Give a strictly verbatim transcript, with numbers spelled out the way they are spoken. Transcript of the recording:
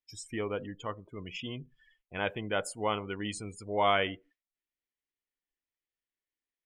just feel that you're talking to a machine. And I think that's one of the reasons why